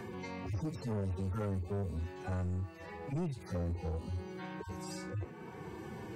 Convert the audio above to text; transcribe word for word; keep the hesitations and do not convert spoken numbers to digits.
Heating is very important, and music is very important. It's